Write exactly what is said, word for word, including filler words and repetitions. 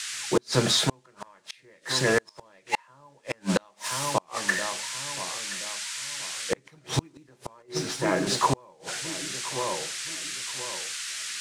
with some smoking hot chicks, and it's like, how in the fuck? It completely defies the status quo.